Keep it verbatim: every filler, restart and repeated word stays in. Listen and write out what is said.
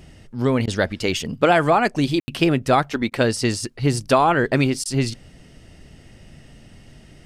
ruin his reputation. But ironically, he became a doctor because his his daughter, I mean, his his